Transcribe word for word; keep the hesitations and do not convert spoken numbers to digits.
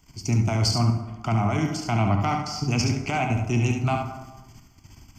Sitten jos on kanava yksi, kanava kaksi ja sitten käännettiin niitä nappeja.